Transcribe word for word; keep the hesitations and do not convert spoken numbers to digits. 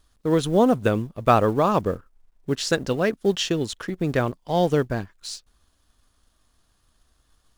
There was one of them about a robber, which sent delightful chills creeping down all their backs.